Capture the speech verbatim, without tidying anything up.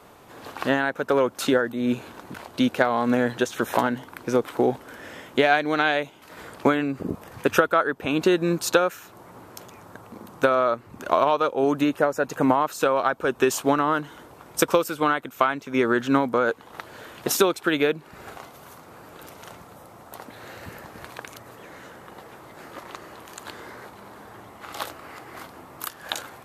And I put the little T R D decal on there just for fun, because it looks cool. Yeah, and when I, when the truck got repainted and stuff, the all the old decals had to come off, so I put this one on. It's the closest one I could find to the original, but it still looks pretty good.